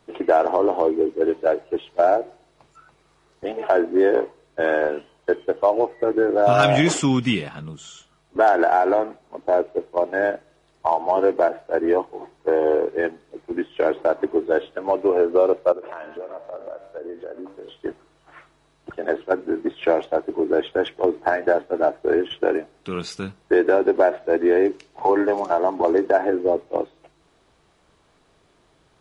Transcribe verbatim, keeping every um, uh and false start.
که در حال حاضر داره در کشور این قضیه اتفاق افتاده و همینجوری سعودیه هنوز. بله الان متاسفانه آمار بستری ها تو بیست و چهار ساعت گذشته ما دو هزار و صد و پنجاه نفر بستری جدید داشتیم که نسبت به بیست و چهار ساعت گذشتهش باز پنج درصد افزایش داریم. درسته. تعداد بستری های کلمون الان بالای ده هزار تاست.